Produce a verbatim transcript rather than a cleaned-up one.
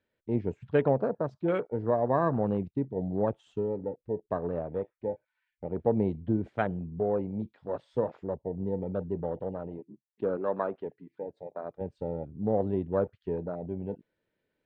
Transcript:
Et je suis très content parce que je vais avoir mon invité pour moi tout seul là, pour parler avec. Je n'aurai pas mes deux fanboys Microsoft là, pour venir me mettre des bâtons dans les roues. Que là, Mike et Fred sont en train de se mordre les doigts puis que dans deux minutes,